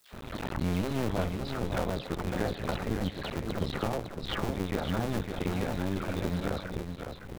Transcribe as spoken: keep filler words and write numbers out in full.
Не менее важно создавать рекомендации конференции среди музыкантов, школ, региональных и региональных организаций.